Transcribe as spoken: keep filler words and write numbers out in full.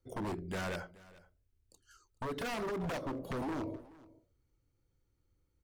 kuba eddala. Bwetanga odda ku kkono